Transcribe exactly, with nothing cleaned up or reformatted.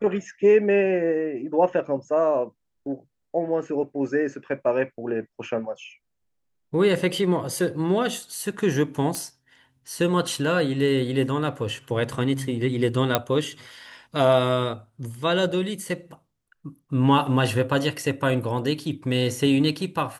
peu risqué, mais il doit faire comme ça pour au moins se reposer et se préparer pour les prochains matchs. Oui, effectivement. Ce- moi, je- ce que je pense, ce match-là, il est, il est dans la poche. Pour être honnête, il est, il est dans la poche. Euh, Valladolid, c'est pas, moi, moi, je vais pas dire que c'est pas une grande équipe, mais c'est une équipe par-